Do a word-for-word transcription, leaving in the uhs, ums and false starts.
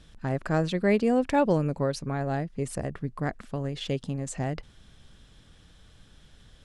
"I have caused a great deal of trouble in the course of my life," he said, regretfully shaking his head.